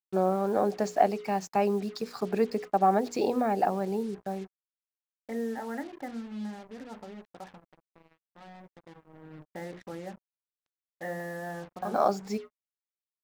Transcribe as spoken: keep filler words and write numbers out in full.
آه، أنا قُلت أسألِك هاستعين بيكِ في خبرتِك، طَب عملتِ إيه مع الأولاني طيب؟ الأولاني كان بيرجع طبيعي بصراحة، آه يعني كان سايب شوية، آآ أنا فطبعًا قصدي